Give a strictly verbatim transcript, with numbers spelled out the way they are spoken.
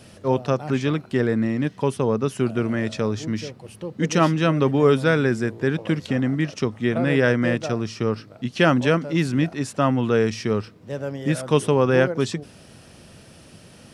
O tatlıcılık geleneğini Kosova'da sürdürmeye çalışmış. Üç amcam da bu özel lezzetleri Türkiye'nin birçok yerine yaymaya çalışıyor. İki amcam İzmit, İstanbul'da yaşıyor. Biz Kosova'da yaklaşık